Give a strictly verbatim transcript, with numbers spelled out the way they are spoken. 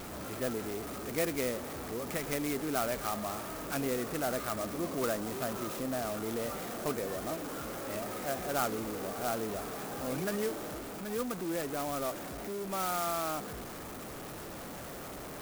ဒီကလေးတွေတကယ်တကယ်ဟိုအခက်အခဲလေးတွေ့လာတဲ့အခါမှာအန္တရာယ်တွေဖြစ်လာတဲ့အခါမှာသူတို့ကိုယ်တိုင်ရင်ဆိုင်ဖြေရှင်းနိုင်အောင်လေးလည်းဟုတ်တယ်ပေါ့နော်အဲအဲ့ဒါလေးပေါ့အဲ့ဒါလေးပါဟိုနှစ်မျိုးနှစ်မျိုးမတူတဲ့အကြောင်းကတော့သူမှ